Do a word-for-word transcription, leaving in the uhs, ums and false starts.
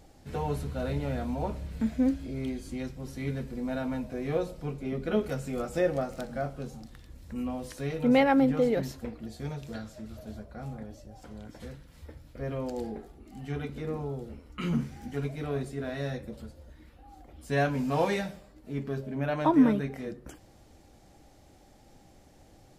todo su cariño y amor. Uh-huh. Y si es posible, primeramente Dios, porque yo creo que así va a ser, va hasta acá, pues no sé. Primeramente no sé, yo, Dios. Mis conclusiones, pues así lo estoy sacando, a ver si así va a ser. Pero yo le quiero, yo le quiero decir a ella de que pues sea mi novia y pues primeramente oh Dios de que